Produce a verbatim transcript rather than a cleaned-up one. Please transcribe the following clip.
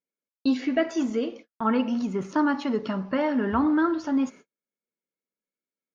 Il fut baptisé en l'église Saint-Matthieu de Quimper le lendemain de sa naissance.